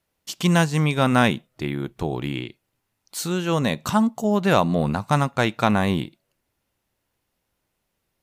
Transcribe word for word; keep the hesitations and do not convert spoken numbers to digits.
聞き馴染みがないっていう通り、通常ね、観光ではもうなかなか行かない